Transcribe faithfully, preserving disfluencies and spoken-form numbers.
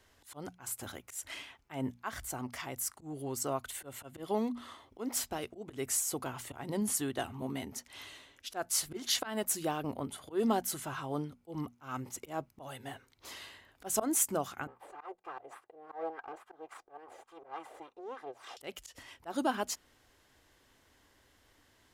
von Asterix. Ein Achtsamkeitsguru sorgt für Verwirrung und bei Obelix sogar für einen Söder-Moment. Statt Wildschweine zu jagen und Römer zu verhauen, umarmt er Bäume. Was sonst noch an Zeitgeist im neuen Asterix-Band Die weiße Iris steckt, darüber hat